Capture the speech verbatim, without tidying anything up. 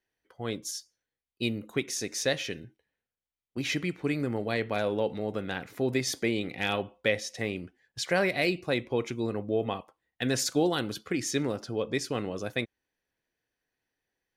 points in quick succession, we should be putting them away by a lot more than that for this being our best team. Australia A played Portugal in a warm-up, and the scoreline was pretty similar to what this one was. I think